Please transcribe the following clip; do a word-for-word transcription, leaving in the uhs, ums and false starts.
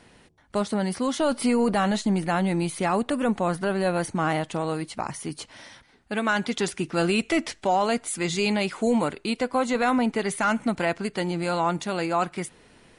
Poštovani slušaoci, u današnjem izdanju emisije Autogram pozdravlja vas Maja Čolović-Vasić. Romantičarski kvalitet, polet, svežina i humor i takođe veoma interesantno preplitanje violončela i orkestra